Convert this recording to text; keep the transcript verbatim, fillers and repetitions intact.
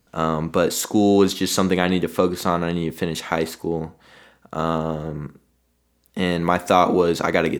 Um, but school is just something I need to focus on. I need to finish high school. Um, and my thought was, I got to get